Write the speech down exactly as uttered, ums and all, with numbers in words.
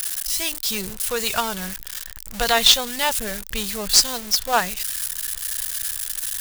Thank you for the honor, but I shall never be your son's wife."